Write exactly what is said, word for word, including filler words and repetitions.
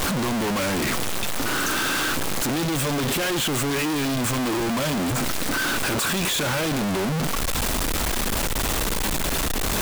dan door mij. Te midden van de keizerverering van de Romeinen, het Griekse heidendom